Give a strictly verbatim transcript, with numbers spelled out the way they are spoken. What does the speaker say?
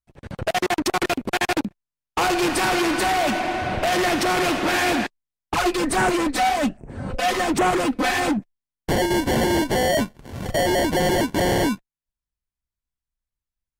Electronic pen! I can tell you dig! Electronic pen! Electronic pen! Electronic pen!